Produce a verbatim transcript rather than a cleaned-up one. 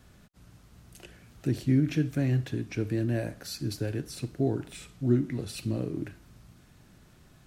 The huge advantage of N X is that it supports rootless mode.